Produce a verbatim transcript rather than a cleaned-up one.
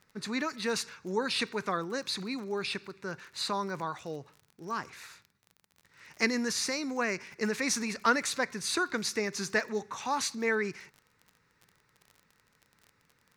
And so we don't just worship with our lips, we worship with the song of our whole life. And in the same way, in the face of these unexpected circumstances that will cost Mary